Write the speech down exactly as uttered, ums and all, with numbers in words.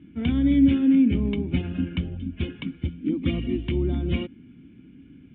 Running, running over. You got your soul and